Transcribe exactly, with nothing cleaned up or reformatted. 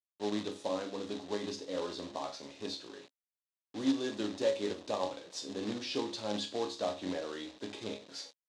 will redefine one of the greatest eras in boxing history. Relive their decade of dominance in the new Showtime sports documentary, The Kings.